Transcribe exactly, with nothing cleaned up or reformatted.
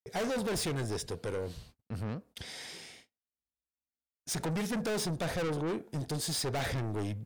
Hay dos versiones de esto, pero uh-huh. se convierten todos en pájaros, güey. Entonces se bajan, güey.